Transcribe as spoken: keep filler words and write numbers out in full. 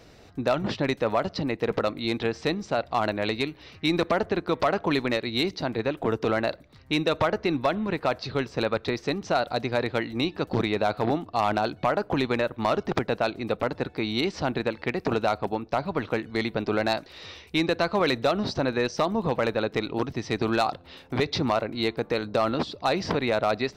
தனுஷ் நடித்த வடசென்னை திரைப்படம் இன்று சென்சார் ஆன நிலையில் இந்த படத்திற்கு படக்குழுவினர் ஏ சான்றிதழ் கொடுத்துள்ளனர். இந்த படத்தின் வன்முறை காட்சிகள் சிலவற்றை சென்சார் அதிகாரிகள் நீக்க கூறியதாகவும், ஆனால் படக்குழுவினர் மறுத்துவிட்டதால் இந்த படத்திற்கு ஏ சான்றிதழ் கிடைத்துள்ளதாகவும் தகவல்கள் வெளிவந்துள்ளன. இந்த தகவலை தனுஷ் தனது சமூக வலைதளத்தில் உறுதி செய்துள்ளார். வெற்றிமாறன் இயக்கத்தில் தனுஷ், ஐஸ்வர்யா ராஜேஷ்,